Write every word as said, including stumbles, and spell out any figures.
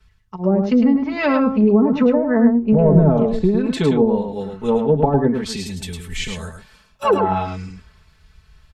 I'll watch season two if you watch whatever. You well, know. no, season two we'll, we'll we'll we'll bargain for season two for sure. Um,